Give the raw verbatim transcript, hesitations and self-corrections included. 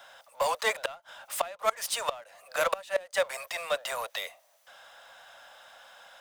बहुतेकदा फायब्रॉइड्सची वाढ गर्भाशयाच्या भिंतींमध्ये होते.